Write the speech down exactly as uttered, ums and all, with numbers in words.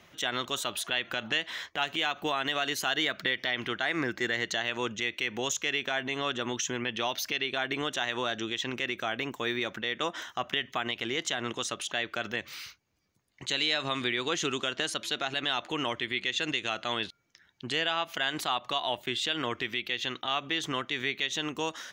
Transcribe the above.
Channel को subscribe कर दें ताकि आपको आने वाली सारी अपडेट टाइम टू टाइम मिलती रहे, चाहे वो जेके बोस के रिगार्डिंग हो, जम्मू कश्मीर में जॉब्स के रिगार्डिंग हो, चाहे वो एजुकेशन के रिगार्डिंग कोई भी अपडेट हो। अपडेट पाने के लिए चैनल को सब्सक्राइब कर दें। चलिए अब हम वीडियो को शुरू करते हैं। सबसे पहले मैं आपको नोटिफिकेशन दिखाता हूँ। ये रहा फ्रेंड्स आपका ऑफिशियल नोटिफिकेशन। आप भी इस नोटिफिकेशन को